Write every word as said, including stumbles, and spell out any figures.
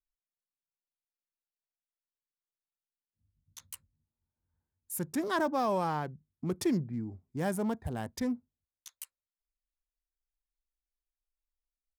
Sittin a raba wa mutum biyu ya zama talatin.